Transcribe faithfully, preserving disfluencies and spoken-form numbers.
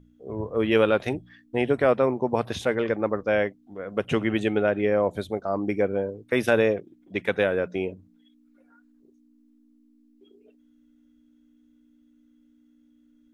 वो- ये वाला थिंग। नहीं तो क्या होता है, उनको बहुत स्ट्रगल करना पड़ता है, बच्चों की भी जिम्मेदारी है, ऑफिस में काम भी कर रहे हैं, कई सारे दिक्कतें आ जाती हैं।